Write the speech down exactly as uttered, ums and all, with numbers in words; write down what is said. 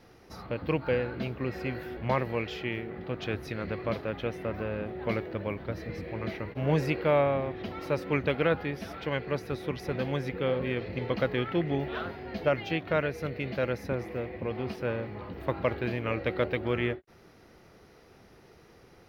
trupe, inclusiv Marvel și tot ce ține de partea aceasta de collectible, ca să spun așa. Muzica se ascultă gratis, cea mai proastă sursă de muzică e, din păcate, YouTube-ul, dar cei care sunt interesați de produse fac parte din altă categorie.